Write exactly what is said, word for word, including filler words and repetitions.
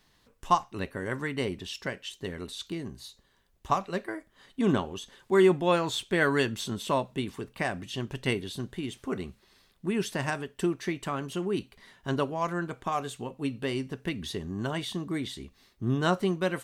pot liquor every day to stretch their skins. Pot liquor? You knows, where you boil spare ribs and salt beef with cabbage and potatoes and peas pudding. We used to have it two, three times a week, and the water in the pot is what we'd bathe the pigs in, nice and greasy. Nothing better